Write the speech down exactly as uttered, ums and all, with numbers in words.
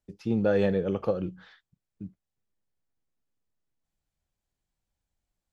ستين بقى يعني اللقاء.